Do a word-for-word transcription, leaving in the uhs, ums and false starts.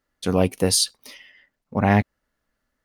are like this. What I